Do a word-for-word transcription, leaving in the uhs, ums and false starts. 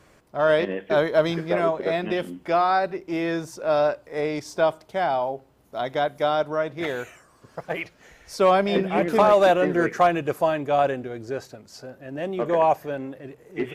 All right. If, I, I mean, you know, and if God is uh, a stuffed cow, I got God right here. Right. So, I mean, you file that under trying to define God into existence. And then you okay. go off and